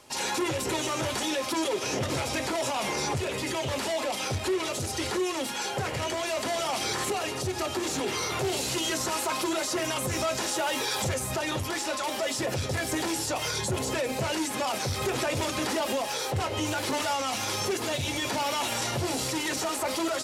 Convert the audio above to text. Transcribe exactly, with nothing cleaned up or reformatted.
Królewską mam rodzinę, którą naprawdę kocham. Wielkiego mam Boga, króla wszystkich królów. Taka moja wola, chwalić Cię, tatusiu. Póki jest szansa, która się nazywa dzisiaj. Przestań rozmyślać, oddaj się ręce mistrza. Rzuć ten talizman, deptaj mordę diabła. Padnij na kolana, wyznaj imię Pana. Póki jest szansa, która